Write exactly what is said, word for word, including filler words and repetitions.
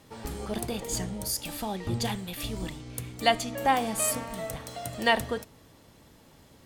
Corteccia, muschio, foglie, gemme, fiori. La città è assopita. Narcotici.